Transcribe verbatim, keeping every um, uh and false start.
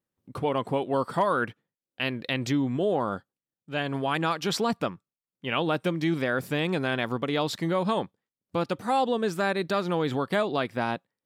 quote unquote work hard and and do more, then why not just let them? You know, let them do their thing and then everybody else can go home. But the problem is that it doesn't always work out like that.